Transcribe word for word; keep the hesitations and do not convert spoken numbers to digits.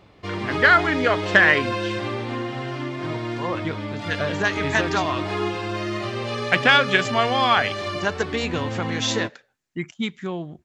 Come and go in your cage. Oh, boy. Uh, is that your is pet that... dog? I told you, it's my wife. Is that the beagle from your ship? You keep your